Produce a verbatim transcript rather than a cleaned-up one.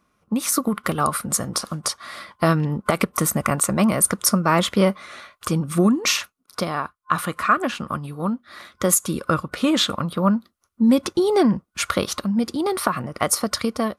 nicht so gut gelaufen sind. Und ähm, da gibt es eine ganze Menge. Es gibt zum Beispiel den Wunsch der Afrikanischen Union, dass die Europäische Union mit ihnen spricht und mit ihnen verhandelt, als Vertreter